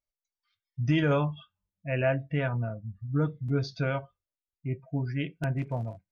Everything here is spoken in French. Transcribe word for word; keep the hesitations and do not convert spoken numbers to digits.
Dès lors, elle alterne blockbusters et projets indépendants.